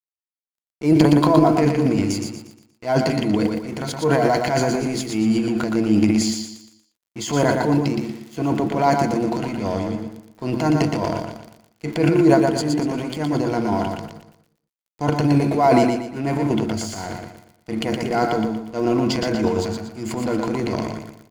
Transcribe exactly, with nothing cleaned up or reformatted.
Entra in coma per due mesi e altri due li trascorre alla casa dei risvegli Luca De Nigris. I suoi racconti sono popolati da un corridoio con tante porte che per lui rappresentano il richiamo della morte, porte nelle quali non è voluto passare perché è attirato da una luce radiosa in fondo al corridoio.